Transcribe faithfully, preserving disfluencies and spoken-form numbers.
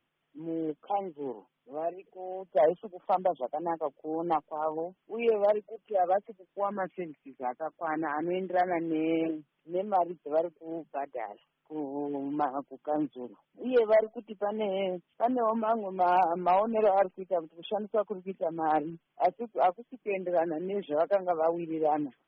mukanzuru vari kuti haisi kufamba zvakanaka kuona kwavo, uye vari kuti havasi kupuwa maservices akakwana anoenderana nemari dzavari kubhadhara kukanzuru. Uye vari kuti pane panewo mamwe maonero ari kuita kuti kushandiswa kuri kuita mari, asi hakusi kuenderana nezvavakanga vawirirana.